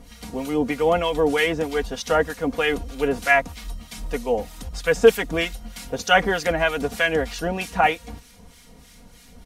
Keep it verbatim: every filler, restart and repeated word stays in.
when we will be going over ways in which a striker can play with his back to goal. Specifically, the striker is going to have a defender extremely tight